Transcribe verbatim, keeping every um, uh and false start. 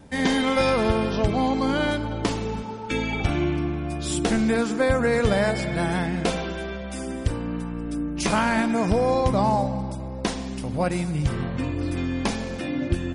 He loves a woman, spend his very last dime trying to hold on to what he needs.